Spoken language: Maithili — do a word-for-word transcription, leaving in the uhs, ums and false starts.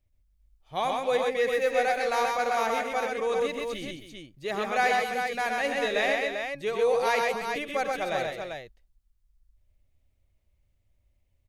हम ओहि पेशेवरक लापरवाही पर क्रोधित छी जे हमरा ई सूचना नहि देलनि जे ओ आइ छुट्टी पर छलथि।